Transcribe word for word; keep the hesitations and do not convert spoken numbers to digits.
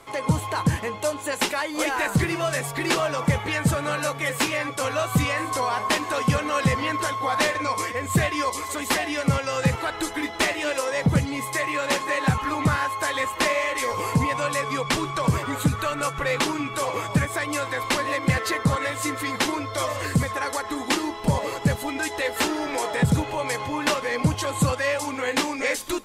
te gusta, entonces calla. Hoy te escribo, describo lo que pienso, no lo que siento. Lo siento, atento, yo no le miento al cuaderno. En serio, soy serio, no lo dejo a tu criterio. Lo dejo en misterio, desde la pluma hasta el estéreo. Miedo le dio puto, insulto no pregunto. Tres años después le me haché con él sin fin juntos. Me trago a tu grupo, te fundo y te fumo. Te escupo, me pulo de muchos o de uno en uno. Es tu